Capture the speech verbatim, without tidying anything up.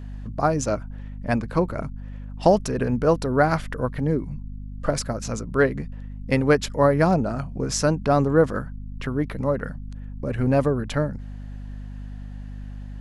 Baiza, and the Coca, halted and built a raft or canoe, Prescott says a brig, in which Orellana was sent down the river to reconnoiter, but who never returned.